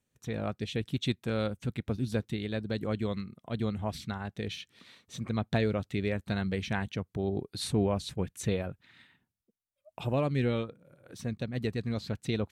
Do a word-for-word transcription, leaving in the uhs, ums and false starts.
cél alatt, és egy kicsit főképp az üzleti életben egy agyon, agyon használt, és szinte már pejoratív értelemben is átcsapó szó az, hogy cél. Ha valamiről szerintem egyetértünk az, hogy a célok